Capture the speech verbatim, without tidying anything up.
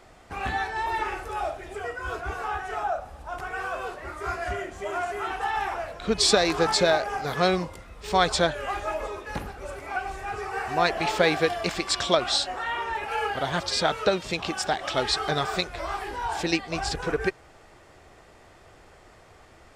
Could say that uh, the home fighter might be favoured if it's close, but I have to say I don't think it's that close, and I think Philippe needs to put a bit